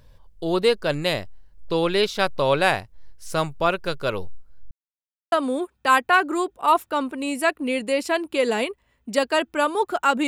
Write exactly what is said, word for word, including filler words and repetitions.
ओह्‌दे कन्नै तौले शा तौलै संपर्क करो। समूह टाटा ग्रुप ऑफ कंपनीजक निर्देशन कयलनि जकर प्रमुख अभिनेता